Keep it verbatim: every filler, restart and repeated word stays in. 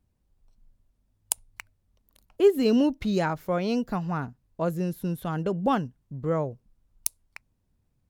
Easy mu pii afroyin ka ho a ɔdze nsunsuando bɔn brɛ wo.